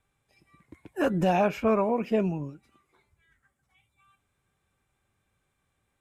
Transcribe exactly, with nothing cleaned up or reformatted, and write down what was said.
A Dda Ɛacur ɣur-k amur.